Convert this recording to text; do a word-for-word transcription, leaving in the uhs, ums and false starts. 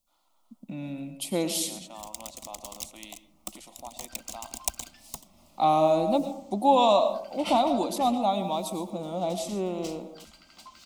嗯，确实。上乱七八糟的，所以就是花销挺大。啊、那不过我感觉我上次打羽毛球可能还是